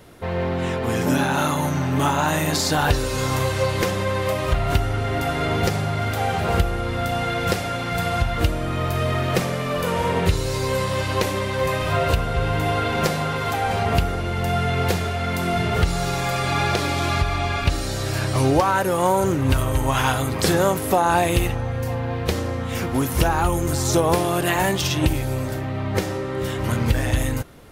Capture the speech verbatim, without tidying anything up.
Without my asylum, oh, I don't know how to fight without a sword and shield.